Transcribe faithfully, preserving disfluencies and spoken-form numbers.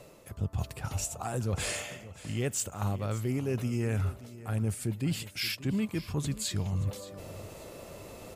Apple Podcasts. Also, jetzt aber wähle dir eine für dich stimmige Position.